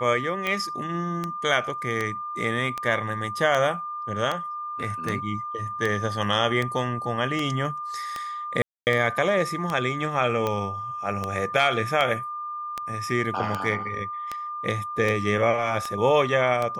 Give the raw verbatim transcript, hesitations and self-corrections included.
Pabellón es un plato que tiene carne mechada, ¿verdad? Este, Ujú. gui- este, sazonada bien con, con aliños. Eh, acá le decimos aliños a los, a los vegetales, ¿sabes? Es decir, como Ah, que este, lleva cebolla,